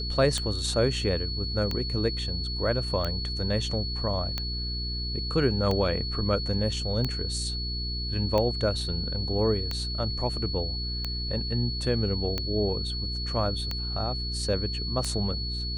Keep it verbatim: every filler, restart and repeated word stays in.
The place was associated with no recollections gratifying to the national pride. It could in no way promote the national interests. It involved us in inglorious, unprofitable, and interminable wars with tribes of half-savage Mussulmans.